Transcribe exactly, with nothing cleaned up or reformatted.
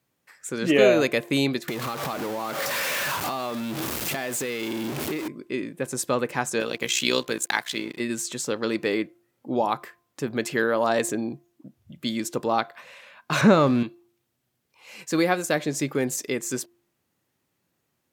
So there's yeah. clearly like a theme between Hot Pot and Walked. Um, as a it, it, that's a spell that casts a, like a shield, but it's actually it is just a really big walk to materialize and be used to block. Um, so we have this action sequence. It's this